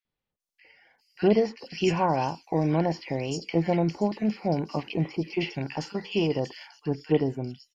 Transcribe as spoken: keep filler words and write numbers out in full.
Buddhist vihara or monastery is an important form of institution associated with Buddhism.